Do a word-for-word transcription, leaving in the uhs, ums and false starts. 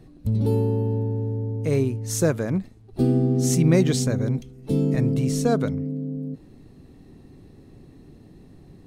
A seven, C major seven, and D seven.